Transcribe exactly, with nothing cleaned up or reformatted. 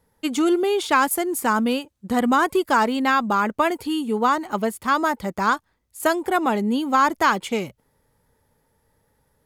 જુલમી શાસન સામે ધર્માધિકારીના બાળપણથી યુવાન અવસ્થામાં થતા સંક્રમણની વાર્તા છે.